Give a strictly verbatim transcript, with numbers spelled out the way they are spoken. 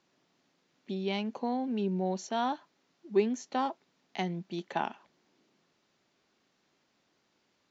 Bianco Mimosa Wingstop and Bika